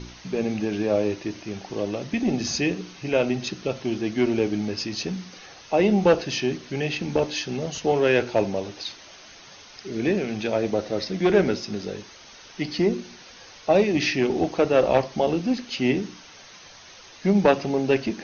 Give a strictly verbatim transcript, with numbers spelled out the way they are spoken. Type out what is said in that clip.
benim de riayet ettiğim kurallar. Birincisi, hilalin çıplak gözle görülebilmesi için ayın batışı güneşin batışından sonraya kalmalıdır. Öyle ya, önce ay batarsa göremezsiniz ayı. İki, ay ışığı o kadar artmalıdır ki gün batımındaki